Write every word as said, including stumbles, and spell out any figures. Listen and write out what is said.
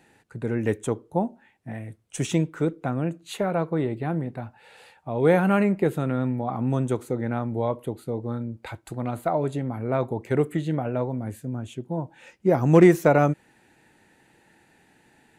그들을 내쫓고 주신 그 땅을 취하라고 얘기합니다. 왜 하나님께서는 뭐 암몬 족속이나 모압 족속은 다투거나 싸우지 말라고, 괴롭히지 말라고 말씀하시고 이 아모리 사람